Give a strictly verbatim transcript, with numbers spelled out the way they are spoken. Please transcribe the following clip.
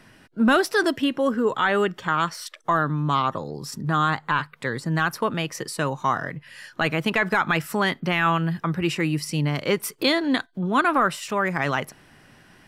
Most of the people who I would cast are models, not actors. And that's what makes it so hard. Like, I think I've got my Flint down. I'm pretty sure you've seen it. It's in one of our story highlights.